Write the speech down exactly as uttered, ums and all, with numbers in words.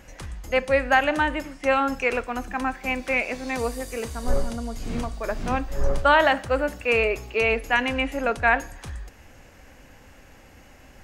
de pues darle más difusión, que lo conozca más gente. Es un negocio que le estamos dando muchísimo corazón. Todas las cosas que, que están en ese local